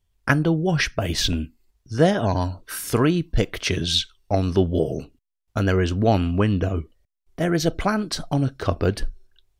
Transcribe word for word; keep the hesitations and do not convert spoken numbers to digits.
and a wash basin. There are three pictures on the wall, and there is one window. There is a plant on a cupboard,